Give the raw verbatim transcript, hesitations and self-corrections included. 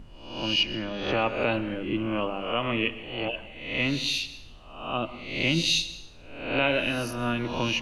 Onun için cevap vermiyor, bilmiyorlar ama ya, ya, genç gençler en azından aynı konuşmuyor.